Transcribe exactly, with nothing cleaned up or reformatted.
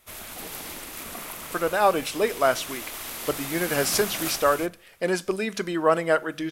suffered an outage late last week, but the unit has since restarted and is believed to be running at reduced